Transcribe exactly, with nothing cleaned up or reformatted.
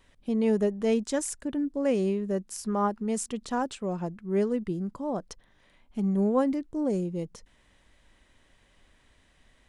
He knew that they just couldn't believe that smart Mister Chatterer had really been caught, and no one did believe it.